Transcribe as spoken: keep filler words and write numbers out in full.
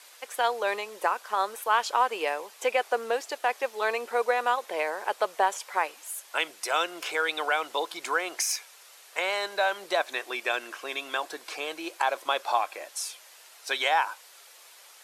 excellearning.com slash audio to get the most effective learning program out there at the best price. I'm done carrying around bulky drinks. And I'm definitely done cleaning melted candy out of my pockets. So yeah,